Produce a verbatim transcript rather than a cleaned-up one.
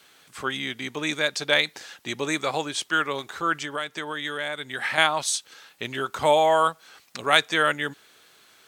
for you. Do you believe that today? Do you believe the Holy Spirit will encourage you right there where you're at, in your house, in your car, right there on your